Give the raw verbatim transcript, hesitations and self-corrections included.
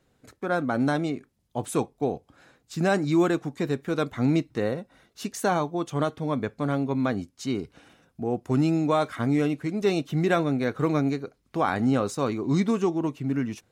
특별한 만남이 없었고 지난 이월에 국회 대표단 방미 때 식사하고 전화통화 몇 번 한 것만 있지 뭐 본인과 강 의원이 굉장히 긴밀한 관계가 그런 관계도 아니어서 이거 의도적으로 기밀을 유출.